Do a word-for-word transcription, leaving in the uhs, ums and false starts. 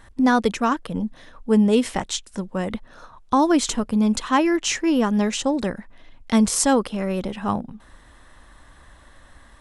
Now the Draken, when they fetched the wood, always took an entire tree on their shoulder, and so carried it home.